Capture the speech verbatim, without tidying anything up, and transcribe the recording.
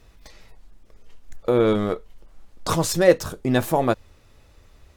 euh, transmettre une information